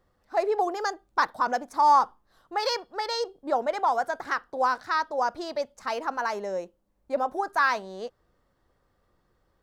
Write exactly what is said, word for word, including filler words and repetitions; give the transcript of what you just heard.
เฮ้ยพี่บุ๊กนี่มันปัดความรับผิดชอบไม่ได้ไม่ได้โยไม่ได้บอกว่าจะหักตัวค่าตัวพี่ไปใช้ทำอะไรเลยอย่ามาพูดจาอย่างนี้